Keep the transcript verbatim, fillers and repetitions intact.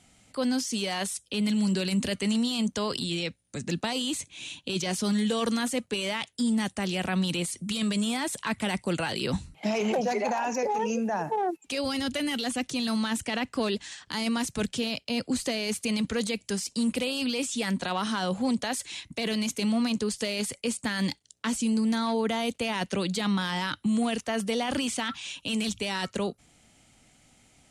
conocidas en el mundo del entretenimiento y de, pues, del país. Ellas son Lorna Cepeda y Natalia Ramírez. Bienvenidas a Caracol Radio. Ay, muchas gracias, qué linda. Qué bueno tenerlas aquí en Lo Más Caracol, además porque eh, ustedes tienen proyectos increíbles y han trabajado juntas, pero en este momento ustedes están haciendo una obra de teatro llamada Muertas de la Risa en el Teatro